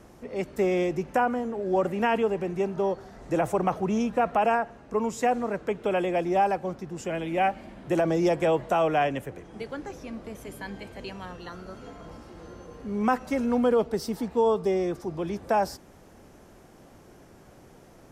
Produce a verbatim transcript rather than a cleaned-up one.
este dictamen u ordinario, dependiendo de la forma jurídica, para pronunciarnos respecto a la legalidad, la constitucionalidad de la medida que ha adoptado la A N F P. ¿De cuánta gente cesante estaríamos hablando? Más que el número específico de futbolistas